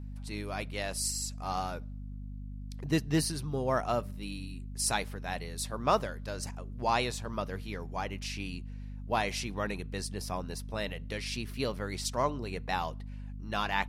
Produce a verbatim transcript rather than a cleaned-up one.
to, I guess, uh, th- this is more of the cipher that is her mother. Does why is her mother here? Why did she? Why is she running a business on this planet? Does she feel very strongly about not